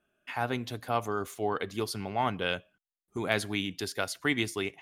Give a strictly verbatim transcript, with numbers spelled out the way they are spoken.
having to cover for Adilson Malanda, who, as we discussed previously,